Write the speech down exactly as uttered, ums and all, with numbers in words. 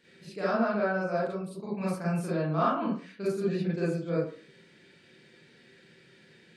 Ich gerne an deiner Seite, um zu gucken, was kannst du denn machen, dass du dich mit der Situation